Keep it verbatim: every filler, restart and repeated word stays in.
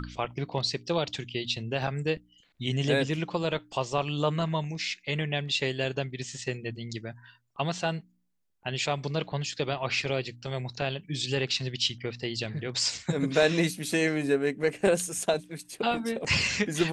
farklı bir konsepti var Türkiye içinde. Hem de yenilebilirlik Evet. olarak pazarlanamamış en önemli şeylerden birisi senin dediğin gibi. Ama sen hani şu an bunları konuştukça ben aşırı acıktım ve muhtemelen üzülerek şimdi bir çiğ köfte yiyeceğim biliyor musun? Ben de hiçbir şey yemeyeceğim. Ekmek arası sandviç Abi yapacağım. Bizi